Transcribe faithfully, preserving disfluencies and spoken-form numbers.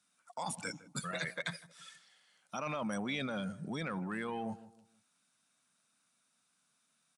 often. Right. I don't know, man. We in a we in a real